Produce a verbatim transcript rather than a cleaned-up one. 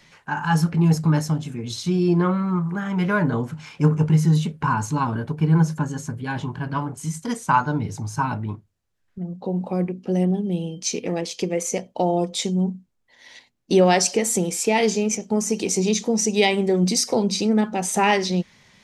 a- as opiniões começam a divergir, não, ai, melhor não. Eu, eu preciso de paz, Laura. Eu tô querendo fazer essa viagem pra dar uma desestressada mesmo, sabe? Não concordo plenamente. Eu acho que vai ser ótimo. E eu acho que assim, se a agência conseguir, se a gente conseguir ainda um descontinho na passagem,